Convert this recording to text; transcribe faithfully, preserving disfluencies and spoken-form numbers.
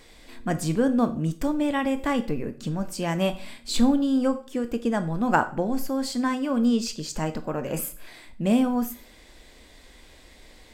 まあ、自分の認められたいという気持ちやね、承認欲求的なものが暴走しないように意識したいところです。目を